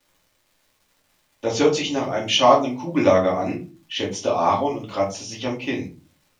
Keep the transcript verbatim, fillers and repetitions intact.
Das hört sich nach einem Schaden im Kugellager an, schätzte Aaron und kratzte sich am Kinn.